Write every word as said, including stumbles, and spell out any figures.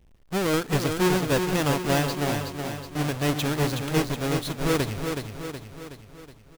Horror is a feeling that cannot last long. Human nature is incapable of supporting it.